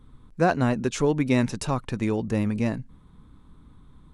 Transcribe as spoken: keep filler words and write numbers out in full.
That night the troll began to talk to the old dame again.